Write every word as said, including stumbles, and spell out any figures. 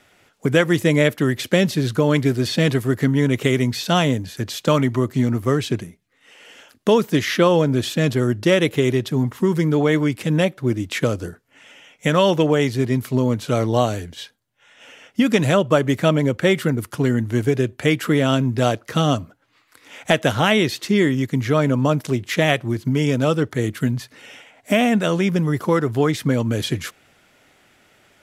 with everything after expenses going to the Center for Communicating Science at Stony Brook University. Both the show and the center are dedicated to improving the way we connect with each other in all the ways that influence our lives. You can help by becoming a patron of Clear and Vivid at patreon dot com. At the highest tier, you can join a monthly chat with me and other patrons, and I'll even record a voicemail message.